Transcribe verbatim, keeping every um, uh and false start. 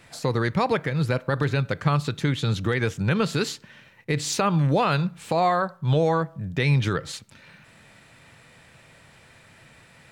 So the Republicans that represent the Constitution's greatest nemesis, it's someone far more dangerous.